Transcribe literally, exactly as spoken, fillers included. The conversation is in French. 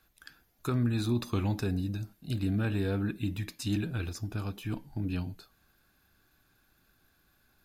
Comme les autres lanthanides, il est malléable et ductile à la température ambiante.